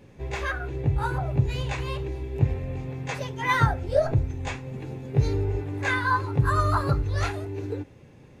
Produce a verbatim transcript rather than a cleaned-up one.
Check it out. You.